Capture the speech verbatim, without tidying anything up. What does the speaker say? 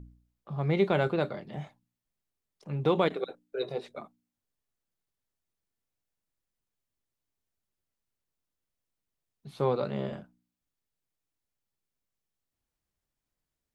アメリカ楽だからね。ドバイとか、それ確か。そうだね。